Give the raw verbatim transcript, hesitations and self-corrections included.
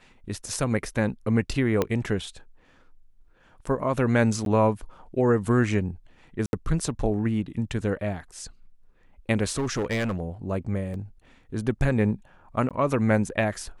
is to some extent a material interest. For other men's love or aversion is a principal read into their acts, and a social animal, like man, is dependent on other men's acts